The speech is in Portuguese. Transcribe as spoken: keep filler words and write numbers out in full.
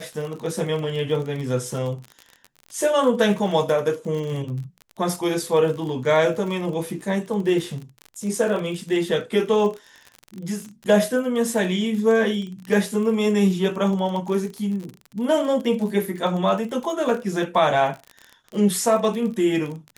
desgastando com essa minha mania de organização. Se ela não tá incomodada com, com as coisas fora do lugar, eu também não vou ficar, então deixa. Sinceramente, deixa. Porque eu tô des- gastando minha saliva e gastando minha energia pra arrumar uma coisa que não, não tem por que ficar arrumada. Então, quando ela quiser parar um sábado inteiro